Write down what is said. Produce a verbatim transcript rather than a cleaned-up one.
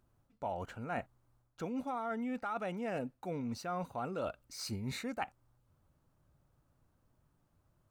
报春来，中华儿女大拜年，共享欢乐新时代。